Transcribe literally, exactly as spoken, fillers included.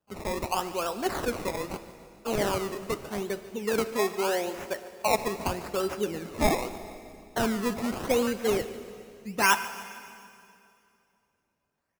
impose on royal mistresses and the kind of political roles that oftentimes those women hold. Um, would you say that that